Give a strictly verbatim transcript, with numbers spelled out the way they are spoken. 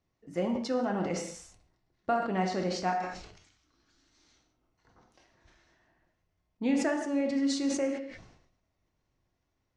前兆なのです。パーク内相でした。ニューサウスウェールズ州政府